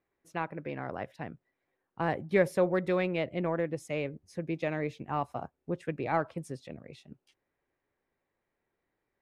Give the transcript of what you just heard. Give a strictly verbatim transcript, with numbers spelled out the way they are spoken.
it's not going to be in our lifetime. Uh, yeah, so we're doing it in order to save. This would be Generation Alpha, which would be our kids' generation.